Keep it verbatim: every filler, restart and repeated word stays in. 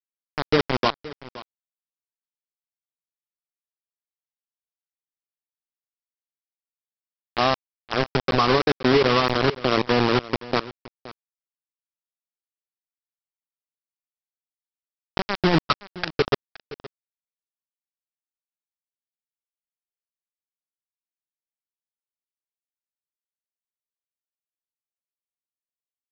معلومات كبيرة بقى هنشتغل تاني.